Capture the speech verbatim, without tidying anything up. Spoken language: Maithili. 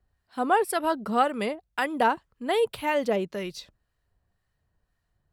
हमरसभक घरमे अंडा नहि खायल जाइत अछि।